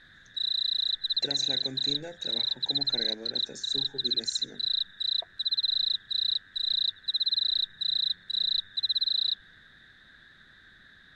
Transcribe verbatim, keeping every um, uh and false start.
Tras la contienda trabajó como cargador hasta su jubilación.